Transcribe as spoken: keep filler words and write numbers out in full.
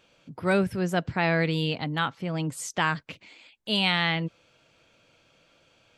growth was a priority and not feeling stuck. And